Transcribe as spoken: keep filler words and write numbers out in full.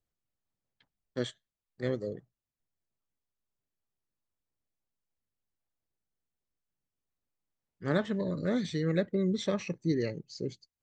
فشخ. جامد أوي. ما لعبش بقى، ماشي، ما لعبش مش عشرة كتير يعني، بس قشطة.